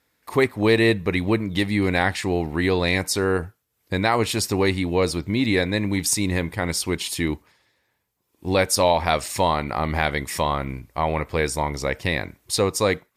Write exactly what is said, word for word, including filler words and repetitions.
quick-witted, but he wouldn't give you an actual real answer. And that was just the way he was with media. And then we've seen him kind of switch to, let's all have fun. I'm having fun. I want to play as long as I can. So it's like,